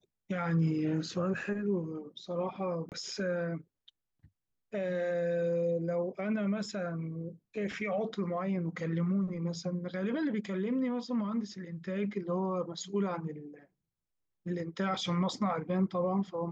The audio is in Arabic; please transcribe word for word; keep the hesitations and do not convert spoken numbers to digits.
يعني سؤال حلو بصراحة. بس آه لو أنا مثلا في عطل معين وكلموني، مثلا غالبا اللي بيكلمني مثلا مهندس الإنتاج اللي هو مسؤول عن ال- الإنتاج عشان مصنع ألبان طبعا، فهو